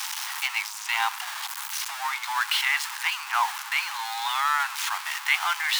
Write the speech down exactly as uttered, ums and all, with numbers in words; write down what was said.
an example for your kids, they know, they learn from it, they understand